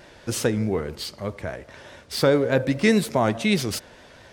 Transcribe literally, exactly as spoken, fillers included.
The same words. Okay. So it begins by Jesus